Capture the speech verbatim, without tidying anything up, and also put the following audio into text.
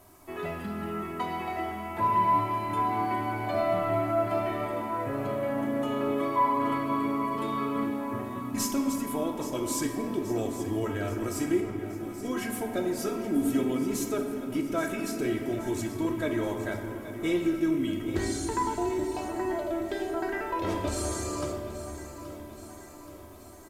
Estamos de volta para o segundo bloco do Olhar Brasileiro, hoje focalizando o violonista, guitarrista e compositor carioca Hélio Delmiro.